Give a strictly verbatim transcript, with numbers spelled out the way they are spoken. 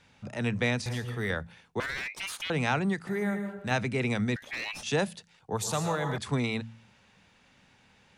and advance in your career. Whether you're starting out in your career, navigating a mid shift, or somewhere in between,